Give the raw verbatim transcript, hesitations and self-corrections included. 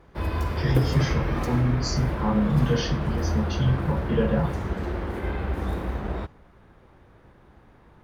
Griechische Kronmünzen haben ein unterschiedliches Motiv auf jeder der